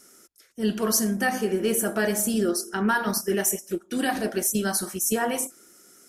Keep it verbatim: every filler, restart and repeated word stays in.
El porcentaje de desaparecidos a manos de las estructuras represivas oficiales